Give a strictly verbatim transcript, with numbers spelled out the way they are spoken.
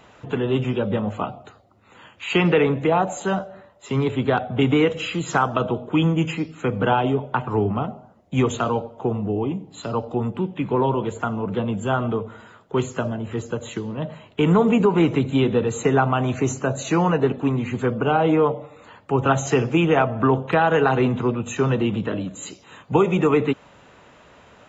tutte le leggi che abbiamo fatto. Scendere in piazza significa vederci sabato quindici febbraio a Roma. Io sarò con voi, sarò con tutti coloro che stanno organizzando questa manifestazione e non vi dovete chiedere se la manifestazione del quindici febbraio potrà servire a bloccare la reintroduzione dei vitalizi. Voi vi dovete